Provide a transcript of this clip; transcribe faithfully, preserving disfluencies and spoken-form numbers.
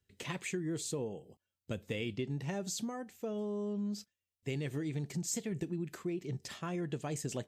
capture your soul. But they didn't have smartphones. They never even considered that we would create entire devices like